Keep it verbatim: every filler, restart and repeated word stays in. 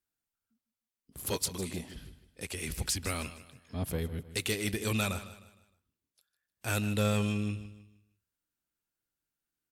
Fox Boogie, aka Foxy Brown, my favorite, aka the Il Nana, and um,